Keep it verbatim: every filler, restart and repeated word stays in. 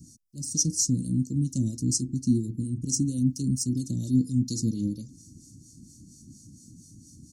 L'associazione ha un comitato esecutivo con un presidente, un segretario e un tesoriere.